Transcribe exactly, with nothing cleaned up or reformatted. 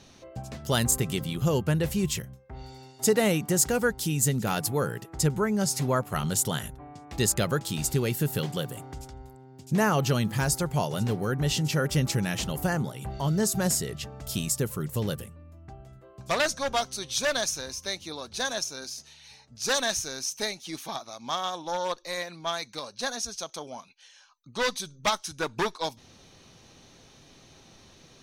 Plans to give you hope and a future. Today, discover keys in God's Word to bring us to our promised land. Discover keys to a fulfilled living. Now join Pastor Paul and the Word Mission Church International family on this message, Keys to Fruitful Living. But let's go back to Genesis. Thank you, Lord. Genesis. Genesis. Thank you, Father, my Lord and my God. Genesis chapter one. Go to back to the book of